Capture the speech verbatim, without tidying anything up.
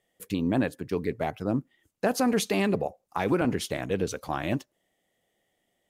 fifteen minutes, but you'll get back to them. That's understandable. I would understand it as a client.